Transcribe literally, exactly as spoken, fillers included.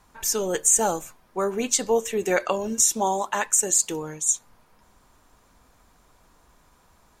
capsule itself were reachable through their own small access doors.